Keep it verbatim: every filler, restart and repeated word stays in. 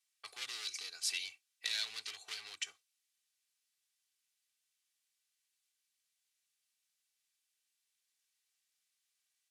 Me acuerdo del Tera, sí. En algún momento lo jugué mucho.